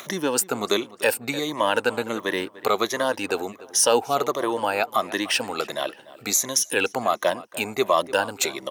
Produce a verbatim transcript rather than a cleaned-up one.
വ്യവസ്ഥ മുതൽ F D I മാനദണ്ഡങ്ങൾ വരെ പ്രവചനാതീതവും സൗഹാർദ്ദപരവുമായ അന്തരീക്ഷമുള്ളതിനാൽ ബിസിനസ് എളുപ്പമാക്കാൻ ഇന്ത്യ വാഗ്ദാനം ചെയ്യുന്നു.